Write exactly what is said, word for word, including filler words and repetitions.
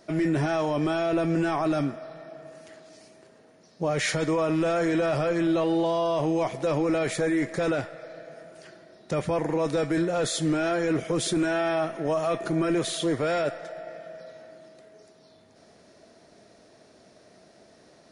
منها وما لم نعلم، وأشهد أن لا إله إلا الله وحده لا شريك له تفرد بالأسماء الحسنى وأكمل الصفات،